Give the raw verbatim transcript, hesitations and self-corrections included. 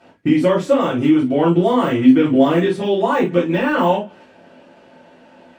He's our son. He was born blind. He's been blind his whole life. But now,